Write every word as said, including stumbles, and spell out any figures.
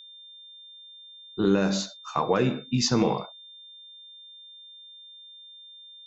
Les Hawaii i Samoa.